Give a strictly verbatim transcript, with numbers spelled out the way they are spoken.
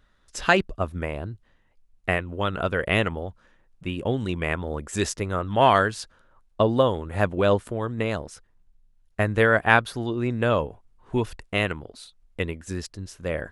type of man and one other animal, the only mammal existing on Mars, alone have well-formed nails, and there are absolutely no hoofed animals in existence there.